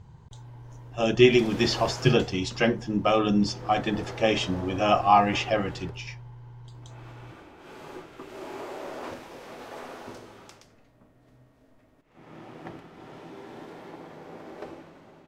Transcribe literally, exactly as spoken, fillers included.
Her dealing with this hostility strengthened Boland's identification with her Irish heritage.